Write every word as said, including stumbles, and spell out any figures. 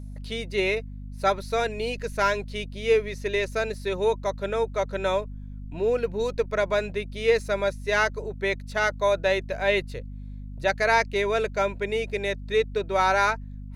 आँखि जे सबसँ नीक सांख्यिकीय विश्लेषण सेहो कखनहु कखनहु मूलभूत प्रबन्धकीय समस्याक उपेक्षा कऽ दैत अछि जकरा केवल कम्पनीक नेतृत्व द्वारा